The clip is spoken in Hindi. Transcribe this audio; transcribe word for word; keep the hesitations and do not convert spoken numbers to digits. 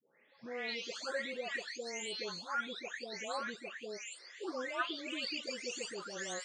खड़े भी रह सकते हैं, तो भाग भी सकते हैं, दौड़ भी सकते हैं। तो महिलाओं के लिए भी इसी तरीके से सोचा जाए।